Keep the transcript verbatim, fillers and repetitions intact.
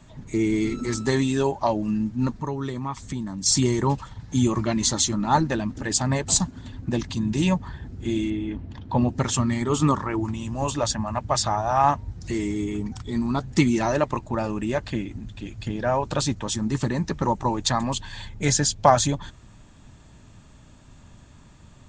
eh, es debido a un problema financiero y organizacional de la empresa Nepsa del Quindío. Eh, como personeros nos reunimos la semana pasada eh, en una actividad de la Procuraduría que, que, que era otra situación diferente, pero aprovechamos ese espacio